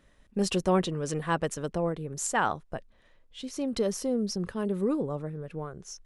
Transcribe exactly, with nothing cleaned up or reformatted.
Mister Thornton was in habits of authority himself, but she seemed to assume some kind of rule over him at once.